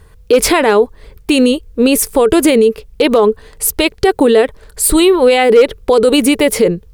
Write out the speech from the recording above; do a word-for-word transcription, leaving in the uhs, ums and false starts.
এছাড়াও তিনি miss photogenic এবং স্পেকটাকুলার সুইমওয়্যারের পদবি জিতেছেন।